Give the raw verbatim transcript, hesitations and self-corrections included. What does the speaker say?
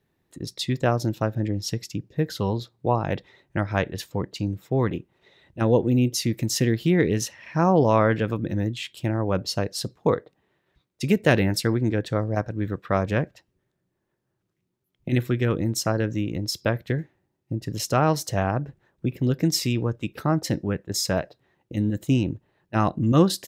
is two thousand five hundred sixty pixels wide, and our height is fourteen forty. Now what we need to consider here is how large of an image can our website support. To get that answer, we can go to our RapidWeaver project, and if we go inside of the inspector into the Styles tab, we can look and see what the content width is set in the theme. Now most